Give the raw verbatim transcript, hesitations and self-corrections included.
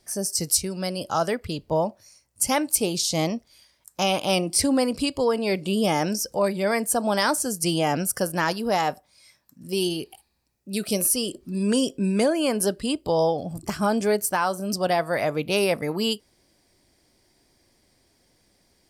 access to too many other people, temptation, and, and too many people in your D Ms, or you're in someone else's D Ms, because now you have the, you can see meet millions of people, hundreds, thousands, whatever, every day, every week.